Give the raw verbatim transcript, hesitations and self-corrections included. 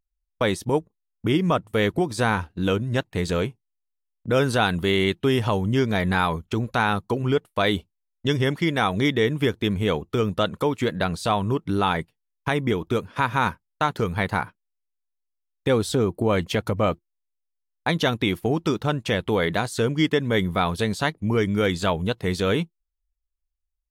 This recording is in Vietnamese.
Facebook, bí mật về quốc gia lớn nhất thế giới. Đơn giản vì tuy hầu như ngày nào chúng ta cũng lướt Face, nhưng hiếm khi nào nghĩ đến việc tìm hiểu tường tận câu chuyện đằng sau nút like hay biểu tượng ha ha ta thường hay thả. Tiểu sử của Zuckerberg. Anh chàng tỷ phú tự thân trẻ tuổi đã sớm ghi tên mình vào danh sách mười người giàu nhất thế giới.